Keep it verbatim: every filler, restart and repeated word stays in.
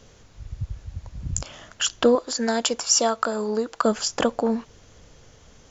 что значит всякая улыбка в строку